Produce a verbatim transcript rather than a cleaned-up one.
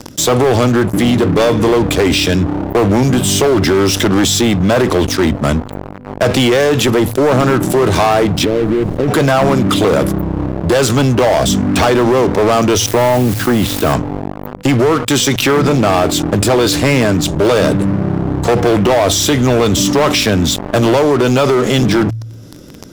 several hundred feet above the location where wounded soldiers could receive medical treatment, at the edge of a four hundred foot high, jagged Okinawan cliff, Desmond Doss tied a rope around a strong tree stump. He worked to secure the knots until his hands bled. Corporal Doss signaled instructions and lowered another injured